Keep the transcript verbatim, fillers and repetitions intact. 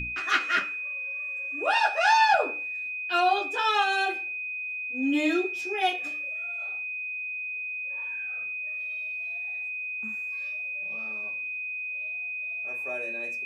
Woohoo! Old dog. New trick. Wow. Our Friday nights